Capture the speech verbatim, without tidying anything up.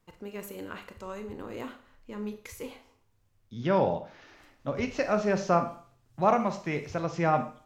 että mikä siinä on ehkä toiminut ja, ja miksi? Joo, no itse asiassa varmasti sellaisia